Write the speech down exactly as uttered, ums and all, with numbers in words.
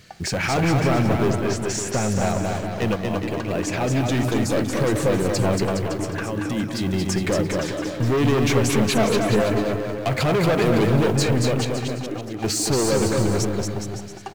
So how do you brand the business to stand out in a marketplace? How do you do things like profile your target audience, and how deep do you need to go? Really interesting chat with Pierre. I kind of went in with not too much, just saw where the conversation